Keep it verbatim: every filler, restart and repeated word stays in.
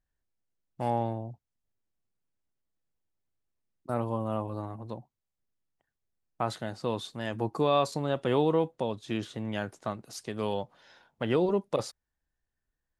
おー、なるほど、なるほど、なるほど。確かにそうですね。僕はそのやっぱヨーロッパを中心にやってたんですけど、まあ、ヨーロッパ